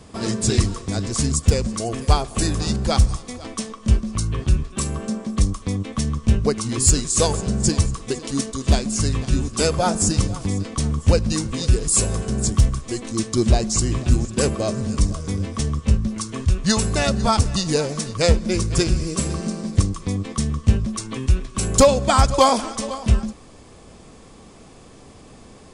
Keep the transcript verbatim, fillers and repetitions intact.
Y'a des systèmes on va faire. When you say something, make you do like say you never see. When you hear something, make you do like say you never hear. You never hear anything. Tobacco.